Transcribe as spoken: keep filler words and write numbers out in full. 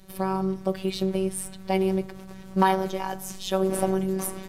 from location-based dynamic mileage ads showing someone who's